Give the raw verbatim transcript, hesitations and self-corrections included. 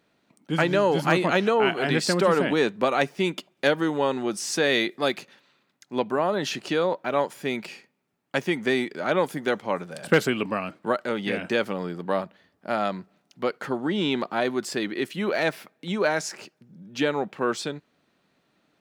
This, I know, this, I, I know I, they I started with, but I think everyone would say, like, LeBron and Shaquille, I don't think, I think they, I don't think they're part of that. Especially LeBron. Right? Oh, yeah, yeah. Definitely LeBron. Um, but Kareem, I would say, if you, if you ask general person,